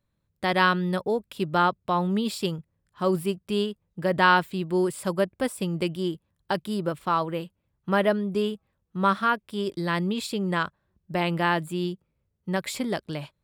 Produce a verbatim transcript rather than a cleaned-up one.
ꯇꯔꯥꯝꯅ ꯑꯣꯛꯈꯤꯕ ꯄꯥꯎꯃꯤꯁꯤꯡ ꯍꯧꯖꯤꯛꯇꯤ ꯒꯗꯥꯐꯤꯕꯨ ꯁꯧꯒꯠꯄꯁꯤꯡꯗꯒꯤ ꯑꯀꯤꯕ ꯐꯥꯎꯔꯦ, ꯃꯔꯝꯗꯤ ꯃꯍꯥꯛꯀꯤ ꯂꯥꯟꯃꯤꯁꯤꯡꯅ ꯕꯦꯡꯒꯥꯖꯤ ꯅꯛꯁꯤꯜꯂꯛꯂꯦ꯫